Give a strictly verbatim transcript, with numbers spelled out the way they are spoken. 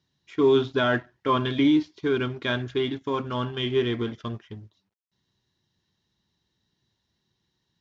shows that Tonelli's theorem can fail for non-measurable functions.